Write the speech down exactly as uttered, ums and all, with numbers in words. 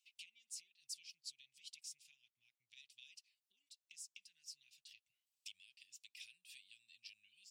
Canyon zählt inzwischen zu den wichtigsten Fahrradmarken weltweit und ist international vertreten. Die Marke ist bekannt für ihren Ingenieurs-